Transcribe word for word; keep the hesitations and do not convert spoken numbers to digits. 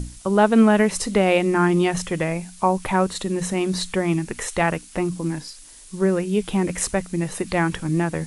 Eleven letters today and nine yesterday, all couched in the same strain of ecstatic thankfulness. Really, you can't expect me to sit down to another.